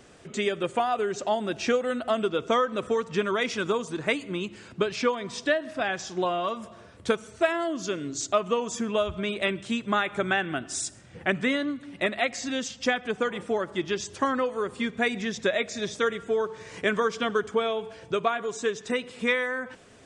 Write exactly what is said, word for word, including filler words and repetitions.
of the fathers on the children unto the third and the fourth generation of those that hate me, but showing steadfast love to thousands of those who love me and keep my commandments. And then in Exodus chapter thirty-four, if you just turn over a few pages to Exodus thirty-four in verse number twelve, the Bible says, take care